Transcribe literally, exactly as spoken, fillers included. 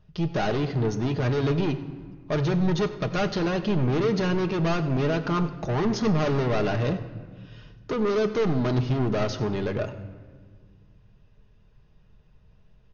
की तारीख नजदीक आने लगी और जब मुझे पता चला कि मेरे जाने के बाद मेरा काम कौन संभालने वाला है, तो मेरा तो मन ही उदास होने लगा।